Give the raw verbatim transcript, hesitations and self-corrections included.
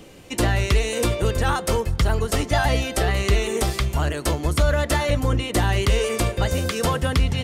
daire yo tabu zangu zijai daire mare ko musoro dai mundi daire